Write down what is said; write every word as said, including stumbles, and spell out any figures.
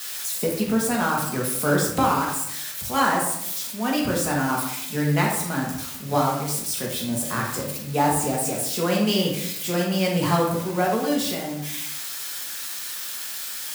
It's fifty percent off your first box, plus twenty percent off your next month while your subscription is active. Yes, yes, yes. Join me. Join me in the health revolution.